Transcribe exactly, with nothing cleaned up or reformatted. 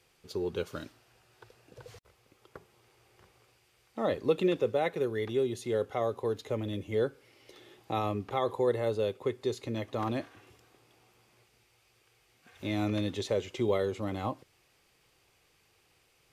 It's a little different. Alright, looking at the back of the radio, you see our power cords coming in here. Um, power cord has a quick disconnect on it, and then it just has your two wires run out.